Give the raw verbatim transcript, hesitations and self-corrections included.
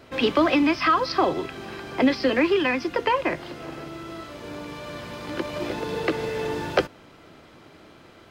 people in this household. And the sooner he learns it, the better.